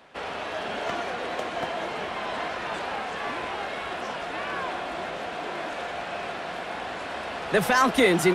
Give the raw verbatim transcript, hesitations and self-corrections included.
The Falcons in